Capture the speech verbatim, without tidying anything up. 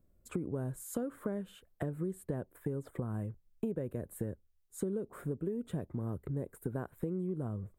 Streetwear so fresh, every step feels fly. eBay gets it. So look for the blue check mark next to that thing you love.